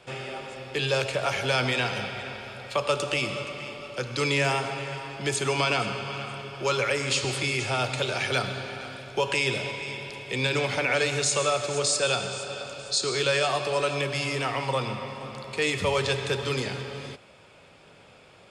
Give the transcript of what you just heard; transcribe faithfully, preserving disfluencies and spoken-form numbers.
إلا كأحلام نائم. فقد قيل الدنيا مثل منام والعيش فيها كالأحلام. وقيل إن نوحا عليه الصلاة والسلام سئل يا أطول النبيين عمرا كيف وجدت الدنيا؟